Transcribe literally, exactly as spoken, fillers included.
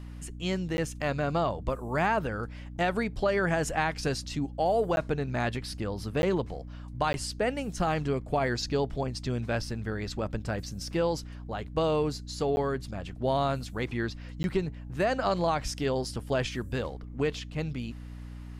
in this M M O, but rather every player has access to all weapon and magic skills available. By spending time to acquire skill points to invest in various weapon types and skills like bows, swords, magic wands, rapiers, you can then unlock skills to flesh your build, which can be